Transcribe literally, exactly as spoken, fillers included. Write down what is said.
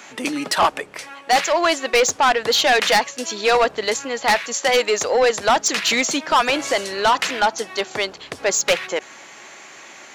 Daily Topic. That's always the best part of the show, Jackson, to hear what the listeners have to say. There's always lots of juicy comments and lots and lots of different perspectives.